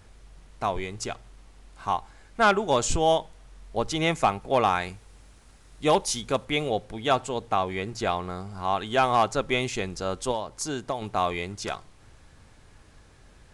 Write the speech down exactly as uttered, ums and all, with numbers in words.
倒圆角。好，那如果说我今天反过来，有几个边我不要做倒圆角呢？好，一样哈、哦，这边选择做自动倒圆角。